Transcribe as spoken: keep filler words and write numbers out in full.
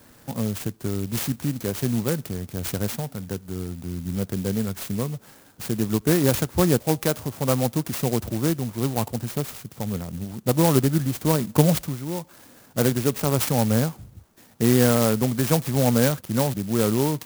euh, cette euh, discipline qui est assez nouvelle, qui est, qui est assez récente, elle date de, de, d'une vingtaine d'années maximum, s'est développée. Et à chaque fois, il y a trois ou quatre fondamentaux qui sont retrouvés. Donc je voudrais vous raconter ça sous cette forme-là. Donc, d'abord, le début de l'histoire, il commence toujours avec des observations en mer. Et euh, donc des gens qui vont en mer, qui lancent des bouées à l'eau,